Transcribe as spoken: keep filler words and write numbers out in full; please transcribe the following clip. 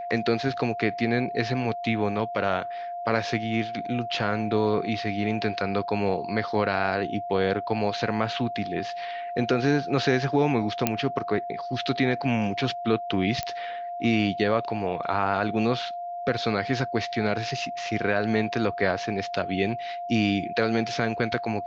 Entonces como que tienen ese motivo, ¿no? Para, para seguir luchando y seguir intentando como mejorar y poder como ser más útiles. Entonces, no sé, ese juego me gusta mucho porque justo tiene como muchos plot twists y lleva como a algunos personajes a cuestionarse si, si realmente lo que hacen está bien y realmente se dan cuenta como